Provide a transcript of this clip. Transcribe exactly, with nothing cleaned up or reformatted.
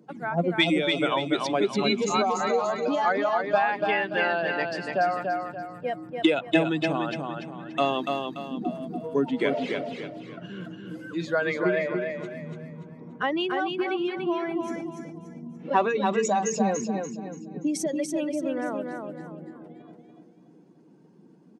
I have a video of it. Are y'all back in uh, Nexus Tower? Yep. Yeah. Elmintron. Um. Um. Where'd you go? He's running away. I need help getting you coins. How about you just ask him? He said they can't give him out.